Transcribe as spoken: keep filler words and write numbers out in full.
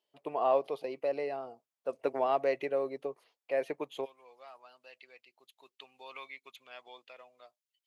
तुम आओ तो सही पहले यहाँ। तब तक वहां बैठी रहोगी तो कैसे कुछ सोल्व होगा? वहां बैठी बैठी कुछ कुछ तुम बोलोगी, कुछ मैं बोलता रहूंगा।